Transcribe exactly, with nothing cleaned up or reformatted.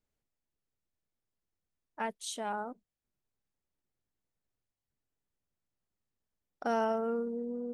अच्छा।